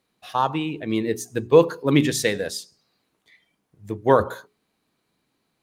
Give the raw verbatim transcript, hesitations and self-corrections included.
hobby. I mean, it's the book. Let me just say this. The work